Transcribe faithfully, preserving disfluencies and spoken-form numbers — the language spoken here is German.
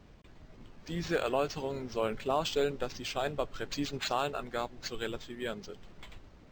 Diese Erläuterungen sollen klarstellen, dass die scheinbar präzisen Zahlenangaben zu relativieren sind.